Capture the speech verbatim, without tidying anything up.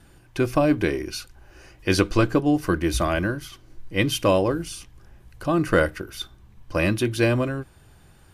to five days is applicable for designers, installers, contractors, plans examiners,